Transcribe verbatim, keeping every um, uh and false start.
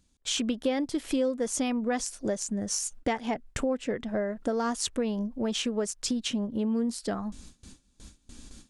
She began to feel the same restlessness that had tortured her the last spring when she was teaching in Moonstone.